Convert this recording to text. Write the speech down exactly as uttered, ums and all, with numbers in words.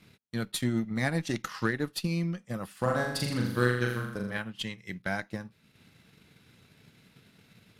you know, to manage a creative team and a front end team is very different than managing a back end.